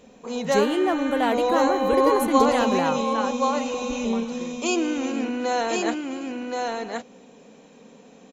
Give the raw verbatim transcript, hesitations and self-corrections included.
ஜெயில்ல உங்களை அடிக்காம விடுதலை செஞ்சுட்டாங்களா?